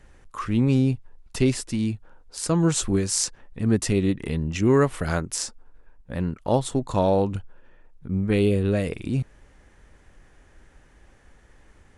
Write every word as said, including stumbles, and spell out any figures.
Creamy, tasty, summer Swiss imitated in Jura, France, and also called Bailet.